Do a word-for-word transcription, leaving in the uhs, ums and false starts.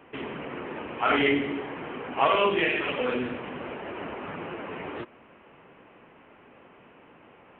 అవి ఆరోగ్య